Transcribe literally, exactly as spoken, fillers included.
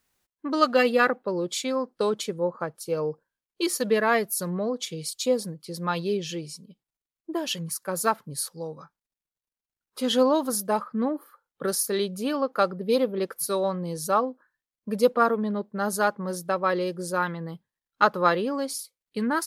Благояр получил то, чего хотел, и собирается молча исчезнуть из моей жизни, даже не сказав ни слова. Тяжело вздохнув, проследила, как дверь в лекционный зал, где пару минут назад мы сдавали экзамены, отворилась, и нас